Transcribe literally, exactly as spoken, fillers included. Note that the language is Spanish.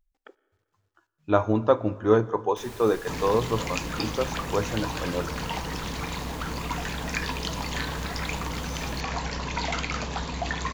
La Junta cumplió el propósito de que todos los congresistas fuesen españoles.